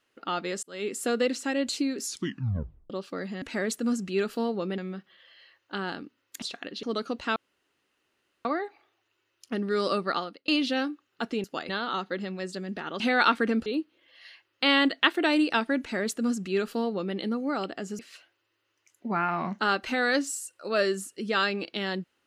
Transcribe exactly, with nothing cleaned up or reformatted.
obviously. So they decided to sweet a little for him. Paris, the most beautiful woman, um, strategy, political power, and rule over all of Asia. Athena's wife offered him wisdom in battle. Hera offered him pity. And Aphrodite offered Paris the most beautiful woman in the world as his wife. Wow. Uh, Paris was young and